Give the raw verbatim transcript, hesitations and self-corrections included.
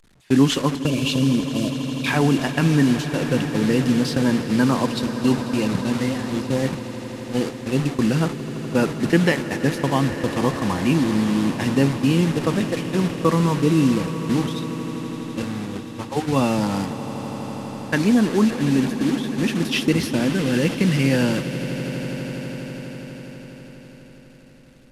فلوس أكتر عشان آآ أحاول أأمِّن مستقبل أولادي مثلًا، إن أنا أبسط زوجتي يعني فاهمة هي عايزاه آآ الحاجات دي كلّها، فبتبدأ الأهداف طبعًا تتراكم عليه، والأهداف دي بطبيعة الحال مقترنة بالفلوس. آآ فهو خلّينا نقول إن الفلوس مش بتشتري السعادة، ولكن هي